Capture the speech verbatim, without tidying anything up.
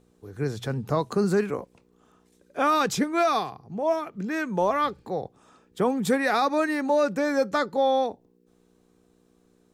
그래서 전 더 큰 소리로 야 친구야 뭐 네 뭐라고 정철이 아버님 뭐 됐다고